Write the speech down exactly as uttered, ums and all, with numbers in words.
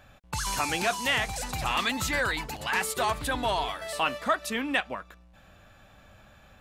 Coming up next, Tom and Jerry blast off to Mars on Cartoon Network.